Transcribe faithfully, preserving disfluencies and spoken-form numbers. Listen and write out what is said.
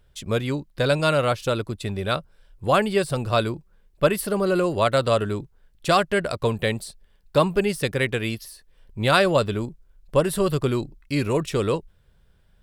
మరియు తెలంగాణ రాష్ట్రాలకు చెందిన వాణిజ్య సంఘాలు, పరిశ్రమలలో వాటాదారులు, చార్టర్డ్ అకౌంటెంట్స్, కంపెనీ సెక్రెటరీస్, న్యాయవాదులు, పరిశోధకులు ఈ రోడ్ షోలో